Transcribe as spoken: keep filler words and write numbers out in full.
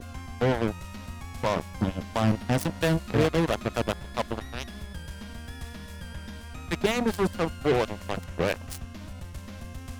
Oh, but mine hasn't been really. Like I said, like a couple of things. The game is also boring, like Brett.